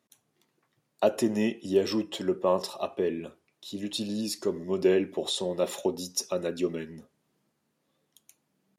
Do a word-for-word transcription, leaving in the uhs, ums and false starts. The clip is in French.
Athénée y ajoute le peintre Apelle, qui l'utilise comme modèle pour son Aphrodite Anadyomène.